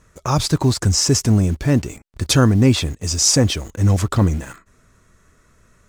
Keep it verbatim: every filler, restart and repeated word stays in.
Obstacles consistently impending, determination is essential in overcoming them.